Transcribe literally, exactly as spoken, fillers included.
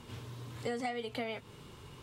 It was heavy to carry it.